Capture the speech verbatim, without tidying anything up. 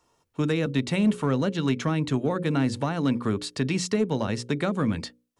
who they have detained for allegedly trying to organize violent groups to destabilize the government.